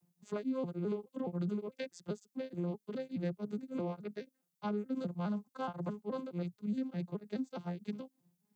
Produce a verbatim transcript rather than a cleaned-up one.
Fly ഓവറുകളോ റോഡുകളോ express വേകളോ railway പദ്ധതികളോ ആകട്ടെ അവയുടെ നിർമ്മാണം കാർബൺ പുറന്തള്ളൽ തുല്യമായി കുറയ്ക്കാൻ സഹായിക്കുന്നു.